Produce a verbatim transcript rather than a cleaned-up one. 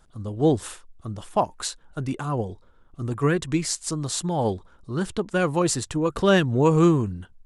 and the wolf, and the fox, and the owl, and the great beasts and the small, lift up their voices to acclaim Wahoon.